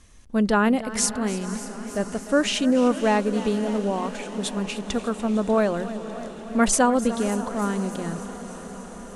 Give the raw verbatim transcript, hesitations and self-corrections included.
When Dinah explained that the first she knew of Raggedy being in the wash was when she took her from the boiler, Marcella began crying again.